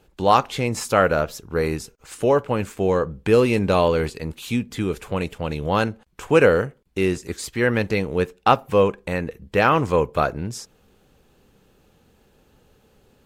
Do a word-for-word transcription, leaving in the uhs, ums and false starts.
blockchain startups raised four point four billion dollars in Q two of twenty twenty-one. Twitter is experimenting with upvote and downvote buttons.